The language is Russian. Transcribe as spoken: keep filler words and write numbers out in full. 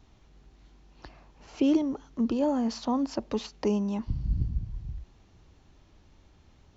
фильм белое солнце пустыни